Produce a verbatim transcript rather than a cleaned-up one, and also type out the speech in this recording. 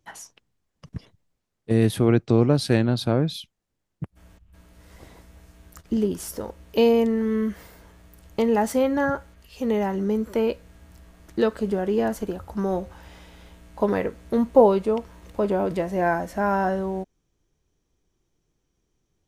Eh, sobre todo la cena, ¿sabes? Listo. En, en la cena, generalmente lo que yo haría sería como comer un pollo, pollo ya sea asado